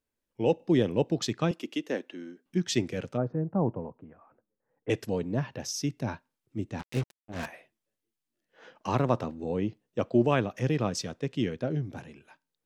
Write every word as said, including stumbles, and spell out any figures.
Loppujen lopuksi kaikki kiteytyy yksinkertaiseen tautologiaan. Et voi nähdä sitä, mitä et näe. Arvata voi ja kuvailla erilaisia tekijöitä ympärillä,